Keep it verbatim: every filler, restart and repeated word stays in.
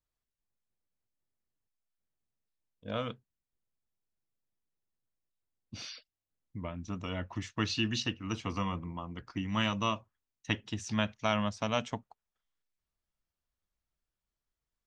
Ya bence de ya kuşbaşıyı bir şekilde çözemedim ben de. Kıyma ya da tek kesim etler mesela çok